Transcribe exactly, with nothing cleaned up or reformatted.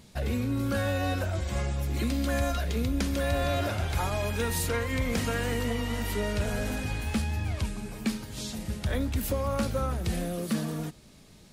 Email, email, email, I'll just say thanks. Thank you for the nails.